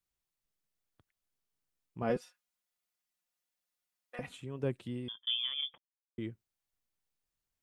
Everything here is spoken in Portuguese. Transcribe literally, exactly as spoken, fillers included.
Mas pertinho daqui.